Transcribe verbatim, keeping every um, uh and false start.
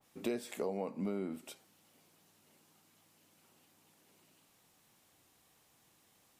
The disc I want moved.